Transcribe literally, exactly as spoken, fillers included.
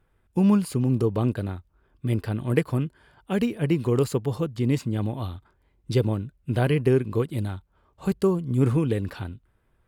ᱩᱢᱩᱞ ᱥᱩᱢᱩᱝ ᱫᱚ ᱵᱟᱝ ᱠᱟᱱᱟ, ᱢᱮᱱᱠᱷᱟᱱ ᱚᱸᱰᱮ ᱠᱷᱚᱱ ᱟᱹᱰᱤ ᱟᱹᱰᱤ ᱜᱚᱲᱚ ᱥᱚᱯᱚᱦᱚᱫ ᱡᱤᱱᱤᱥ ᱧᱟᱢᱚᱜᱼᱟ ᱾ ᱡᱮᱢᱚᱱ ᱫᱟᱨᱮ ᱰᱟᱹᱨ ᱜᱚᱡ ᱮᱱᱟ ᱦᱚᱭᱛᱚ ᱧᱩᱨᱦᱩ ᱞᱮᱱᱠᱷᱟᱱ